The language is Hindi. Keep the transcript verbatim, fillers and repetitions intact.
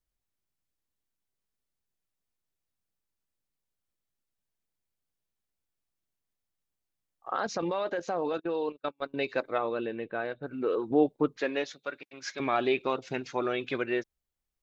हाँ, संभवत ऐसा होगा कि वो उनका मन नहीं कर रहा होगा लेने का, या फिर ल- वो खुद चेन्नई सुपर किंग्स के मालिक और फैन फॉलोइंग की वजह से